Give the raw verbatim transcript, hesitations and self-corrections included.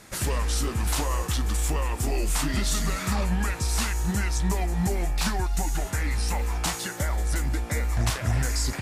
five seven five to the five oh feet. This is that new mess sickness, no more cure. Throw your A's up, put your L's in the air.